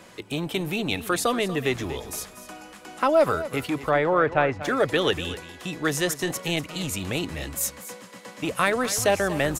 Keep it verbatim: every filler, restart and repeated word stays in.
inconvenient for some individuals. However, if you prioritize durability, heat resistance, and easy maintenance, the Irish Setter men's